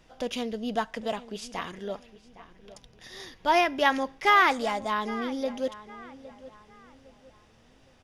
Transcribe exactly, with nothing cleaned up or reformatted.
ottocento V-Bucks per acquistarlo. Poi abbiamo Calia da milleduecento